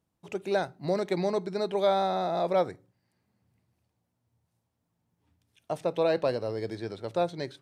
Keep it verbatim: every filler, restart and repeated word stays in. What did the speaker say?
οκτώ κιλά. Μόνο και μόνο επειδή δεν έτρωγα βράδυ. Αυτά τώρα είπα για, τα, για τις δίαιτες και αυτά. Συνέχισε.